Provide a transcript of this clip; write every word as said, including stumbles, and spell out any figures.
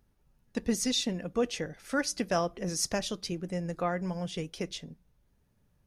The position of butcher first developed as a specialty within the garde-manger kitchen.